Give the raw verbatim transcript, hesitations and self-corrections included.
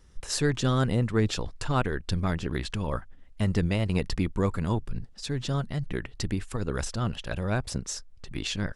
Sir John and Rachel tottered to Marjorie's door, and demanding it to be broken open, Sir John entered to be further astonished at her absence, to be sure.